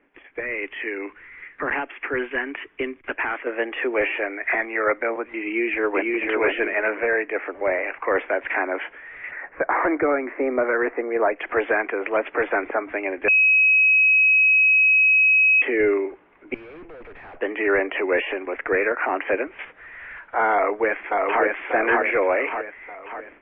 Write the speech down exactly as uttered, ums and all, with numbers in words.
today to perhaps present in the path of intuition and your ability to use your, use your intuition in a very different way. Of course, that's kind of the ongoing theme of everything we like to present is let's present something in a different way to be able to tap into your intuition with greater confidence, uh, with, uh, with center joy,